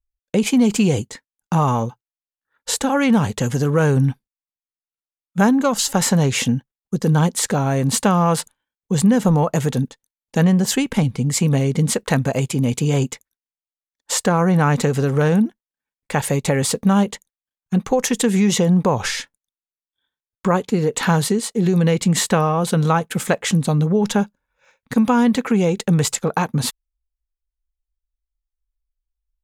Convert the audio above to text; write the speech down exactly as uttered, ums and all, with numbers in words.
eighteen eighty-eight, Arles. Starry night over the Rhône. Van Gogh's fascination with the night sky and stars was never more evident than in the three paintings he made in September eighteen eighty-eight. Starry Night over the Rhône, Café Terrace at Night, and Portrait of Eugène Bosch. Brightly lit houses, illuminating stars and light reflections on the water, combined to create a mystical atmosphere.